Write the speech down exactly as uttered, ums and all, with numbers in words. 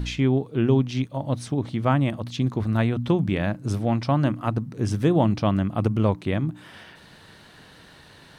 Prosił ludzi o odsłuchiwanie odcinków na YouTubie z, włączonym ad, z wyłączonym adblockiem.